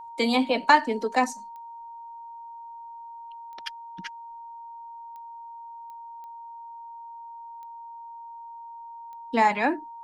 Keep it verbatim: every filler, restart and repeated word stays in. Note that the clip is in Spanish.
Tenías que patio en tu casa. Claro.